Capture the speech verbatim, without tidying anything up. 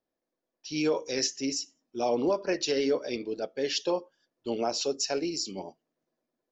Tio estis la unua preĝejo en Budapeŝto dum la socialismo.